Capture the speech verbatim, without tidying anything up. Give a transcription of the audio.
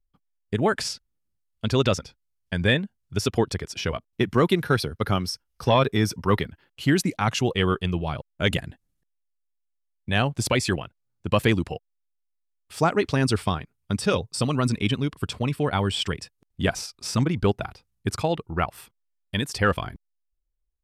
It works until it doesn't. And then the support tickets show up. It broken cursor becomes Claude is broken. Here's the actual error in the wild again. Now the spicier one, the buffet loophole. Flat rate plans are fine until someone runs an agent loop for twenty-four hours straight. Yes, somebody built that. It's called Ralph, and it's terrifying.